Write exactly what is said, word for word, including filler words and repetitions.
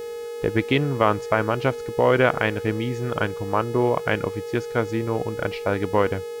Der Beginn waren zwei Mannschaftsgebäude, ein Remisen-, ein Kommando-, ein Offizierscasino und ein Stallgebäude.